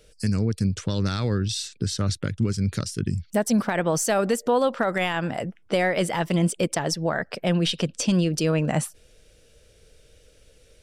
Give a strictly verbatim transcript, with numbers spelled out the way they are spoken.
you know, within twelve hours, the suspect was in custody. That's incredible. So this BOLO program, there is evidence it does work, and we should continue doing this.